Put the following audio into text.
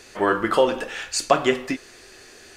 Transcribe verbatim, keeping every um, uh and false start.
word. We call it spaghetti.